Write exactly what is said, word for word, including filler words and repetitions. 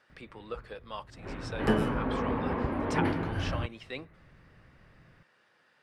People look at marketing, as you say, perhaps from the, the tactical, shiny thing.